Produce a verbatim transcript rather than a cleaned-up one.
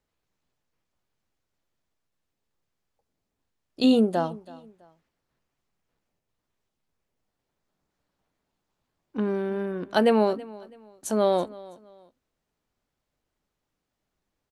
いいんだ。うーん。あ、でも、その、